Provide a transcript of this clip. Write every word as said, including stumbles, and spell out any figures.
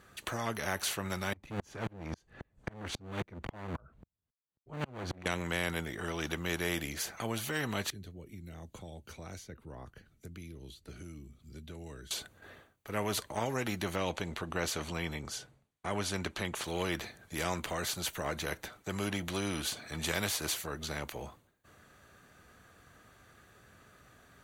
Prague acts from the nineteen seventies, Emerson, Lake and Palmer. When I was a young man in the early to mid-eighties, I was very much into what you now call classic rock, the Beatles, The Who, The Doors. But I was already developing progressive leanings. I was into Pink Floyd, the Alan Parsons Project, the Moody Blues, and Genesis, for example.